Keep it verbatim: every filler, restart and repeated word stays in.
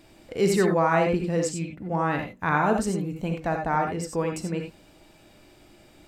Is your why because you want abs and you think that that is going to make